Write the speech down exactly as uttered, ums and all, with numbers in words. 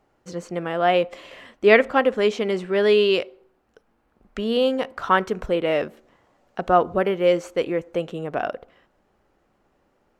business and in my life. The art of contemplation is really being contemplative about what it is that you're thinking about.